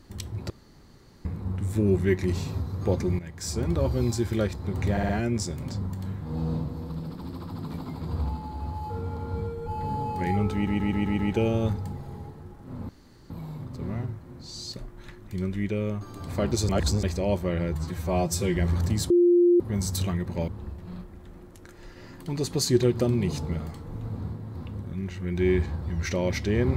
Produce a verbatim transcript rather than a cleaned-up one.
wo wirklich Bottlenecks sind, auch wenn sie vielleicht nur klein sind. Hin und wieder... Warte mal. So. Hin und wieder fällt das meistens nicht auf, weil halt die Fahrzeuge einfach dies, wenn sie zu lange brauchen. Und das passiert halt dann nicht mehr. Und wenn die im Stau stehen,